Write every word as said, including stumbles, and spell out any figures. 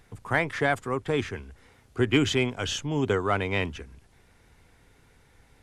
of crankshaft rotation, producing a smoother running engine.